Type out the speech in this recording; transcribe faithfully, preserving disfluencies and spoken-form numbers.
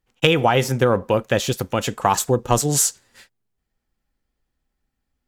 hey, why isn't there a book that's just a bunch of crossword puzzles?